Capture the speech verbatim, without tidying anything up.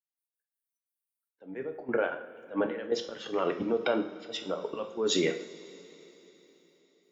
També va conrear, de manera més personal i no tant professional, la poesia.